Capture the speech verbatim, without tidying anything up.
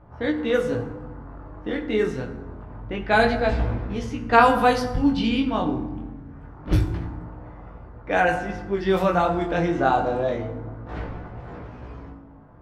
Certeza. Certeza. Tem cara de carro. Esse carro vai explodir, maluco. Cara, se explodir eu vou dar muita risada, velho.